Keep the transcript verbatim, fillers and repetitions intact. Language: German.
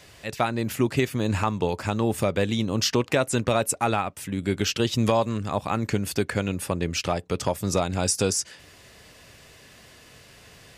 Etwa an den Flughäfen in Hamburg, Hannover, Berlin und Stuttgart sind bereits alle Abflüge gestrichen worden. Auch Ankünfte können von dem Streik betroffen sein, heißt es.